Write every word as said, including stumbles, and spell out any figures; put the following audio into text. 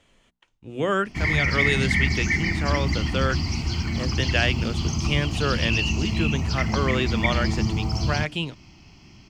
Word coming out earlier this week that King Charles the Third has been diagnosed with cancer and is believed to have been caught early. The monarch said to be cracking